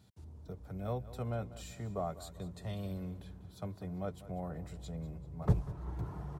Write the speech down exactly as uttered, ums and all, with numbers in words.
The penultimate shoebox contained something much more interesting: money.